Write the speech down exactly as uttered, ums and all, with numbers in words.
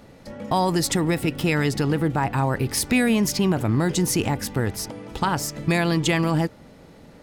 All this terrific care is delivered by our experienced team of emergency experts. Plus, Maryland General has